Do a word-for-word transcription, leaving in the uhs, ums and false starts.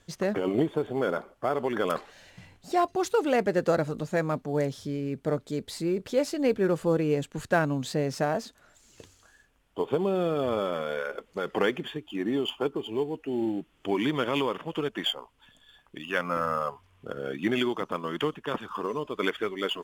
Είστε? Καλή σας ημέρα. Πάρα πολύ καλά. Για πώς το βλέπετε τώρα αυτό το θέμα που έχει προκύψει, ποιες είναι οι πληροφορίες που φτάνουν σε εσάς? Το θέμα προέκυψε κυρίως φέτος λόγω του πολύ μεγάλου αριθμού των αιτήσεων. Για να γίνει λίγο κατανοητό ότι κάθε χρόνο, τα τελευταία τουλάχιστον